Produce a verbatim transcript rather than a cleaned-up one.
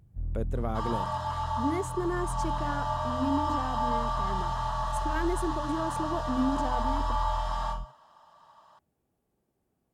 Petr Wagner. Dnes na nás čeká mimořádné téma. Schválně jsem použila slovo mimořádné,